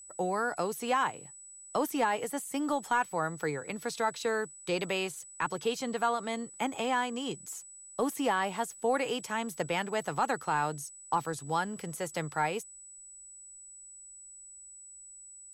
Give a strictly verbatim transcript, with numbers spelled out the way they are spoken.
or O C I. O C I is a single platform for your infrastructure, database, application development, and A I needs. O C I has four to eight times the bandwidth of other clouds, offers one consistent price,